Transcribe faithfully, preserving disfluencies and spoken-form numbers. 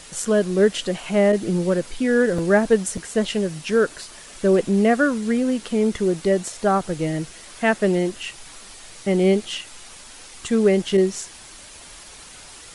The sled lurched ahead in what appeared a rapid succession of jerks, though it never really came to a dead stop again. Half an inch, an inch, two inches.